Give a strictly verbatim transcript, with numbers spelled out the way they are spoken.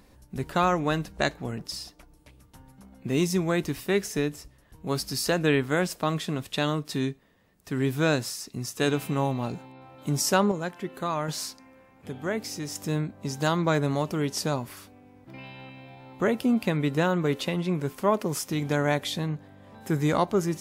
The car went backwards. The easy way to fix it was to set the reverse function of channel two to reverse instead of normal. In some electric cars, the brake system is done by the motor itself. Braking can be done by changing the throttle stick direction to the opposite